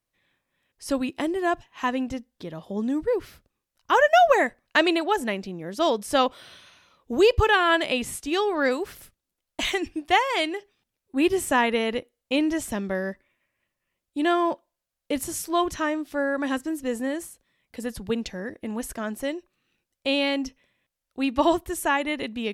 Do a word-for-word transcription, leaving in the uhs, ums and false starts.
So we ended up having to get a whole new roof out of nowhere. I mean, it was nineteen years old. So we put on a steel roof, and then we decided in December, you know, it's a slow time for my husband's business because it's winter in Wisconsin. And we both decided it'd be a